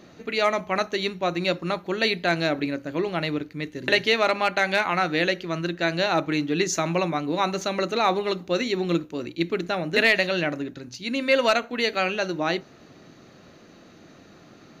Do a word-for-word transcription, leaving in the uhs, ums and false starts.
இப்படியான பணத்தையும் பாத்தீங்க அப்படின்னா கொள்ளையிட்டாங்க அப்படிங்கிற தகவல் உங்க அனைவருக்குமே தெரியும். வேலைக்கே வரமாட்டாங்க, ஆனா வேலைக்கு வந்திருக்காங்க அப்படின்னு சொல்லி சம்பளம் வாங்குவோம். அந்த சம்பளத்துல அவங்களுக்கு போகுது, இவங்களுக்கு போகுது. இப்படித்தான் வந்து நிறைய இடங்கள் நடந்துகிட்டு இருந்துச்சு. இனிமேல் வரக்கூடிய காலங்களில் அது வாய்ப்பு